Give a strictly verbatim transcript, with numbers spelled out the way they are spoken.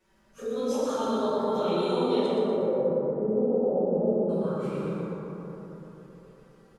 불분석하는 것보다 이런 게 좀 더 궁금하고 어려운 것 같아요.